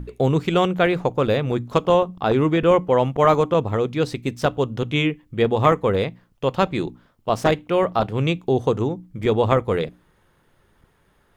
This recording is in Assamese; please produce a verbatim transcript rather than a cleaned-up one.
অনুশীলনকাৰীসকলে মুখ্যতঃ আয়ুৰ্বেদৰ পৰম্পৰাগত ভাৰতীয় চিকিৎসা পদ্ধতিৰ ব্যৱহাৰ কৰে, তথাপিও পাশ্চাত্যৰ আধুনিক ঔষধো ব্যৱহাৰ কৰে।